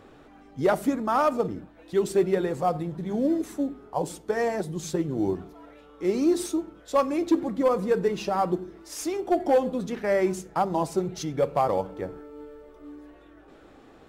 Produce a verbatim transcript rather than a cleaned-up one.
E afirmava-me que eu seria levado em triunfo aos pés do Senhor. E isso somente porque eu havia deixado cinco contos de réis à nossa antiga paróquia.